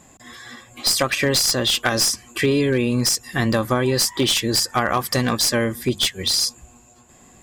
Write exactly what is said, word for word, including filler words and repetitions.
Structures such as tree rings and the various tissues are often observed features.